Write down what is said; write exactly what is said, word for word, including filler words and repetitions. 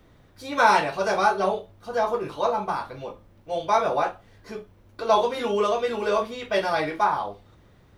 พี่มาเนี่ยเข้าใจว่าแล้วเข้าใจว่าคนอื่นเขาก็ลำบากกันหมดงงป่ะแบบว่าคือเราก็ไม่รู้เราก็ไม่รู้เลยว่าพี่เป็นอะไรหรือเปล่า